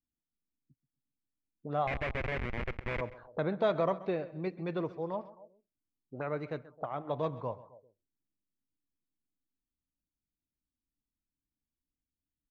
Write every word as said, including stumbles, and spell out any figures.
لا عم بجربه ما كنت بجربه. طب انت جربت ميدل اوف اونر؟ اللعبه دي كانت عامله ضجه.